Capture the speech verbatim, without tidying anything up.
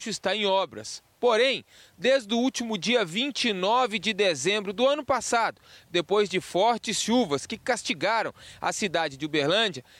está em obras. Porém, desde o último dia vinte e nove de dezembro do ano passado, depois de fortes chuvas que castigaram a cidade de Uberlândia,